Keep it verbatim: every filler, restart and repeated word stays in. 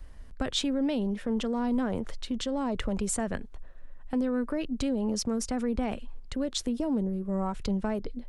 But she remained from July ninth to July twenty-seventh, and there were great doings most every day, to which the yeomanry were oft invited.